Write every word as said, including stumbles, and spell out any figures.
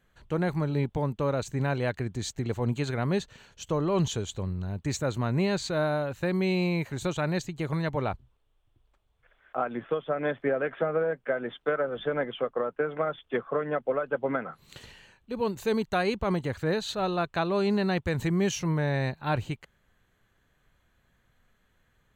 Τον έχουμε λοιπόν τώρα στην άλλη άκρη της τηλεφωνικής γραμμής, στο Launceston της Τασμανίας. Θέμη, Χριστός Ανέστη και χρόνια πολλά. Αληθώς Ανέστη, Αλέξανδρε, καλησπέρα σε σένα και στους ακροατές μας και χρόνια πολλά και από μένα. Λοιπόν, Θέμη, τα είπαμε και χθες, αλλά καλό είναι να υπενθυμίσουμε αρχικά